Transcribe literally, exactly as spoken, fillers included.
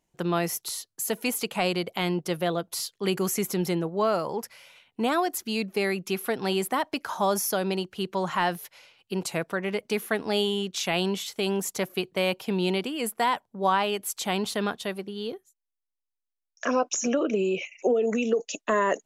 the most sophisticated and developed legal systems in the world, now it's viewed very differently. Is that because so many people have interpreted it differently, changed things to fit their community? Is that why it's changed so much over the years? Absolutely. When we look at